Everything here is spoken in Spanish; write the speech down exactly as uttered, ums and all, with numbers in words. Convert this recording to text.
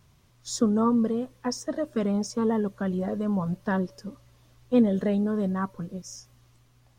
Su nombre hace referencia a la localidad de Montalto, en el Reino de Nápoles.